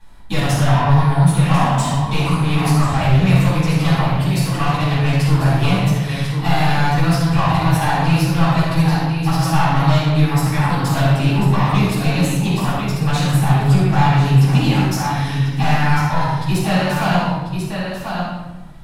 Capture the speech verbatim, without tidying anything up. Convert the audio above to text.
göra större av honom såklart. Det kommer ju skapa ännu mer frågetecken och just såklart ännu mer trovärdighet. Eh, det var såklart, men så här, det är såklart ett nytt, alltså så här, man har ju masturbationsfället i obehagligt, för det är inte faktiskt, man känner så här, gud, vad är det inte vet? Eh, och istället för, istället för